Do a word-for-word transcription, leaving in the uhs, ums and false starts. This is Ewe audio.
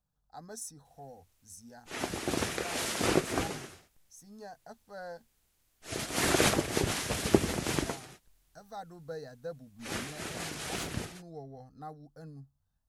ame si xɔ zia si nye eƒe eva ɖo be yeade bubu ne nuwɔwɔ nawu enu.